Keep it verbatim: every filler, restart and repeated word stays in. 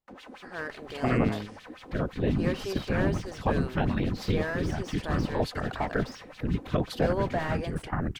her in daily life. He or she shares his food, shares his treasures with others. Bilbo Baggins